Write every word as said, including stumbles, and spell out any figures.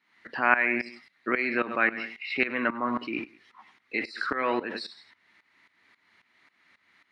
ties razor by shaving a monkey. Its curl is